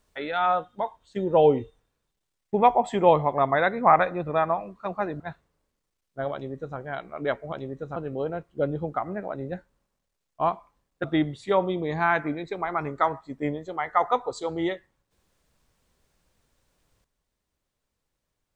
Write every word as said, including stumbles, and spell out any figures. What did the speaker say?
máy uh, bóc siêu rồi, full bóc bóc siêu rồi, hoặc là máy đá kích hoạt đấy, nhưng thực ra nó cũng không khác gì nha. Này các bạn nhìn thấy chân sạc nha, nó đẹp không? Các bạn nhìn thấy chân sạc thì mới nó gần như không cắm nhé các bạn nhìn nhé. Đó, tìm Xiaomi mười hai, tìm những chiếc máy màn hình cong, chỉ tìm những chiếc máy cao cấp của Xiaomi ấy